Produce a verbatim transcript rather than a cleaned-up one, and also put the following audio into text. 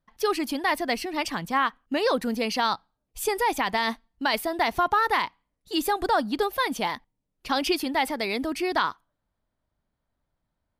就是裙带菜的生产厂家，没有中间商。现在下单买三袋发八袋，一箱不到一顿饭钱。常吃裙带菜的人都知道。